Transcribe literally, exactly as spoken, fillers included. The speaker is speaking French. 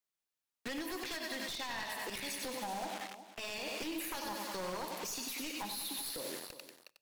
Le nouveau club de jazz et restaurant est, une fois encore, situé en sous-sol.